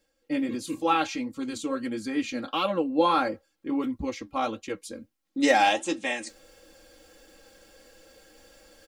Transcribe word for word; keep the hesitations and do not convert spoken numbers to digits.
and it is flashing for this organization. I don't know why they wouldn't push a pile of chips in. Yeah, it's advanced.